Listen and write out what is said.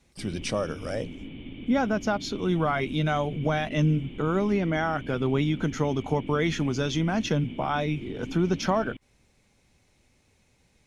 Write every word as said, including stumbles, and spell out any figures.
through the charter, right? Yeah, that's absolutely right. You know, when in early America, the way you controlled the corporation was, as you mentioned, by through the charter.